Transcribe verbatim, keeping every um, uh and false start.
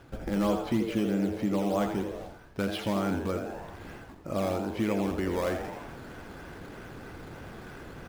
and I'll teach it, and if you don't like it, that's fine, but uh, if you don't want to be right.